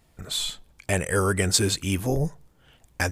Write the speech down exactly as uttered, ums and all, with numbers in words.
and arrogance is evil, and